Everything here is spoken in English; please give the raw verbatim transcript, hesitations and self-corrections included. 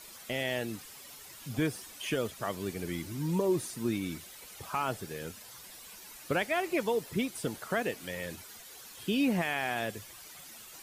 And this show's probably going to be mostly positive. But I got to give old Pete some credit, man. He had